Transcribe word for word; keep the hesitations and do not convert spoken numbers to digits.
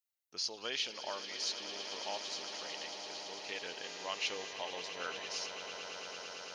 The Salvation Army School for Officer Training is located in Rancho Palos Verdes.